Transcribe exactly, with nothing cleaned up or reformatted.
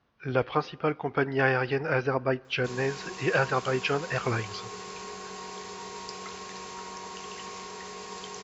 La principale compagnie aérienne azerbaïdjanaise est Azerbaijan Airlines.